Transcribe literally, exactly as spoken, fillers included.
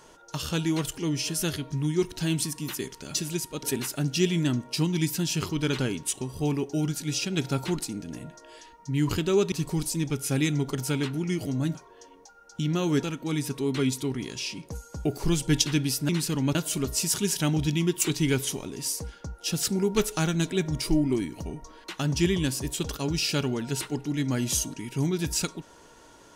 ახალი ვარსკვლავის შესახებ New York Times-ის კი წერდა. შეძლეს პატ წელს ანჯელინამ ჯონ ლისთან შეხვედრა დაიწყო, ხოლო ორი წლის შემდეგ დაქორწინდნენ. მიუხედავად იქ ქორწინება ძალიან მოკრძალებული იყო, მან იმავე წარკვალი დატოვება ისტორიაში. ოქროს ბეჭდების იმისა, რომ მათაცულად სისხლის რამოდენიმე წვეთი გაცვალეს. ჩაცმულობაც არანაკლებ უჩვეულო იყო. ანჯელინას ეცვა ტყავის შარვალი და სპორტული მაისური, რომელზეც საკუთარ